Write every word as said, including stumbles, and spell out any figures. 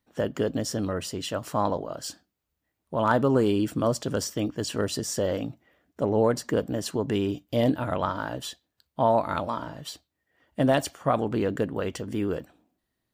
that goodness and mercy shall follow us. Well, I believe most of us think this verse is saying the Lord's goodness will be in our lives, all our lives. And that's probably a good way to view it.